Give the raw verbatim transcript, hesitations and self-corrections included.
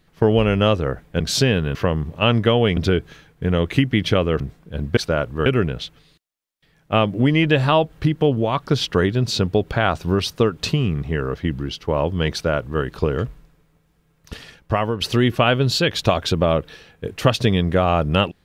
for one another and sin, and from ongoing to, you know, keep each other and that bitterness. Um, we need to help people walk the straight and simple path. Verse thirteen here of Hebrews twelve makes that very clear. Proverbs three, five, and six talks about trusting in God, not